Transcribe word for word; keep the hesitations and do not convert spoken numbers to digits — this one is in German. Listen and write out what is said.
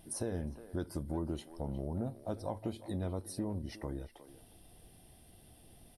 Zellen wird sowohl durch Hormone als auch durch Innervation gesteuert.